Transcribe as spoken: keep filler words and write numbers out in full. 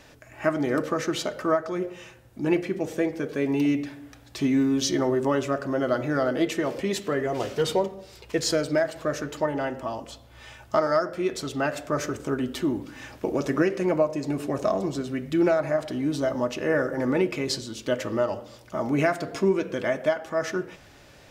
Having the air pressure set correctly, many people think that they need to use, you know, we've always recommended on here on an H V L P spray gun like this one, it says max pressure twenty-nine pounds. On an R P it says max pressure thirty-two. But what the great thing about these new four thousands is we do not have to use that much air, and in many cases it's detrimental. Um, we have to prove it that at that pressure